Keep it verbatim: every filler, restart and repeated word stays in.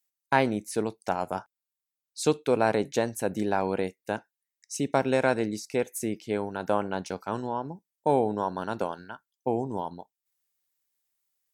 Ha inizio l'ottava. Sotto la reggenza di Lauretta si parlerà degli scherzi che una donna gioca a un uomo, o un uomo a una donna, o un uomo